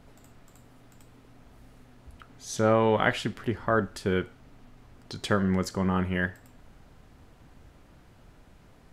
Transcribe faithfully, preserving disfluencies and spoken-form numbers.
So actually pretty hard to determine what's going on here.